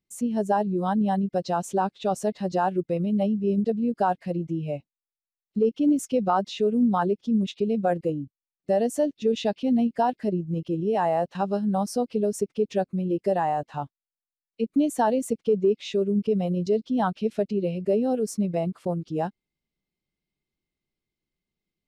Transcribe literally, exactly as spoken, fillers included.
अस्सी हजार युआन यानी पचास लाख चौसठ हजार रुपए में नई बीएमडब्ल्यू कार खरीदी है। लेकिन इसके बाद शोरूम मालिक की मुश्किलें बढ़ गईं। दरअसल जो शख्स नई कार खरीदने के लिए आया था वह नौ सौ किलो सिक्के ट्रक में लेकर आया था। इतने सारे सिक्के देख शोरूम के मैनेजर की आंखें फटी रह गई और उसने बैंक फोन किया।